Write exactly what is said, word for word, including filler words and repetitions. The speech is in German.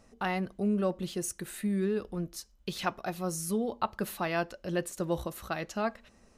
ein unglaubliches Gefühl und ich habe einfach so abgefeiert letzte Woche Freitag.